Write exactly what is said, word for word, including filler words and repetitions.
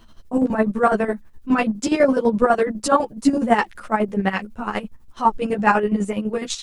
"Oh, my brother, my dear little brother, don't do that!" cried the magpie, hopping about in his anguish.